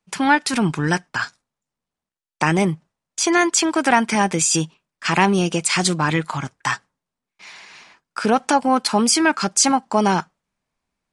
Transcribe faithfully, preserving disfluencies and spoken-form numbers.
통할 줄은 몰랐다. 나는 친한 친구들한테 하듯이 가람이에게 자주 말을 걸었다. 그렇다고 점심을 같이 먹거나